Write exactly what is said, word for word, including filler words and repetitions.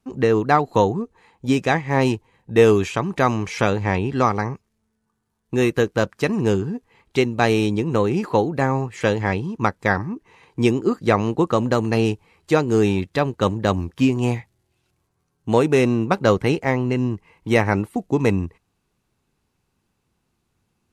đều đau khổ, vì cả hai đều sống trong sợ hãi lo lắng. Người thực tập chánh ngữ trình bày những nỗi khổ đau, sợ hãi, mặc cảm, những ước vọng của cộng đồng này cho người trong cộng đồng kia nghe. Mỗi bên bắt đầu thấy an ninh và hạnh phúc của mình